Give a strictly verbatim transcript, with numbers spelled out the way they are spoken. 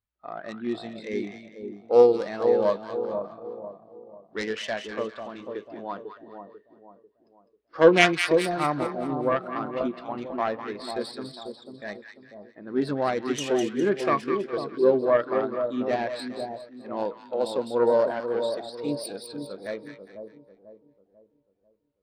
uh, and using a old analog uh, Radio Shack Pro twenty fifty-one. Pro ninety-six COM will only work on P twenty-five based systems, okay? And the reason why I did show you Unitrunk is because it will work on E DACs and also Motorola Acro sixteen systems, okay?